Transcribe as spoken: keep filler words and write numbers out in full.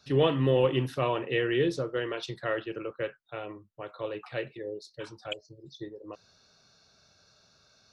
If you want more info on areas, I very much encourage you to look at um, my colleague Kate Hill's presentation, which she did a month